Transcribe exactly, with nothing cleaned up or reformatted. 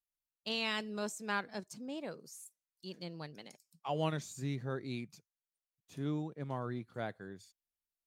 and most amount of tomatoes eaten in one minute. I want to see her eat two M R E crackers